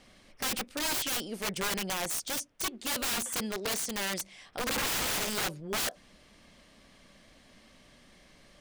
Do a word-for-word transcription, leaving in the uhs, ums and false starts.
I'd appreciate you for joining us, just to give us and the listeners a little idea of what